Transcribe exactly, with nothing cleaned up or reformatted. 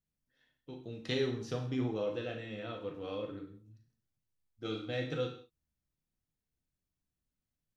¿Un qué? Un zombie jugador de la N B A, por favor. Dos metros.